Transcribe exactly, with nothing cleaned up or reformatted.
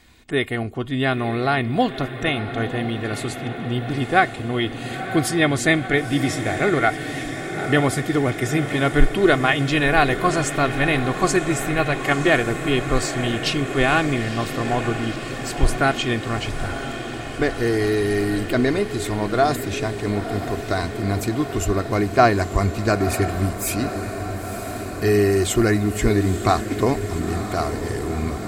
che è un quotidiano online molto attento ai temi della sostenibilità che noi consigliamo sempre di visitare. Allora, abbiamo sentito qualche esempio in apertura, ma in generale cosa sta avvenendo? Cosa è destinato a cambiare da qui ai prossimi cinque anni nel nostro modo di spostarci dentro una città? Beh, eh, i cambiamenti sono drastici e anche molto importanti, innanzitutto sulla qualità e la quantità dei servizi, e sulla riduzione dell'impatto ambientale, che è un